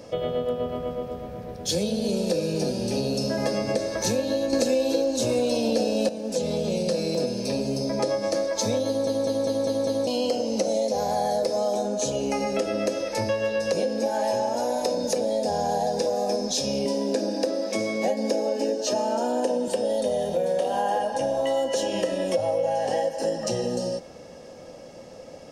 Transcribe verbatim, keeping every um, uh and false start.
Dream, dream, dream, dream, dream, dream when I want you, in my arms when I want you, and all your charms whenever I want you. All I have to do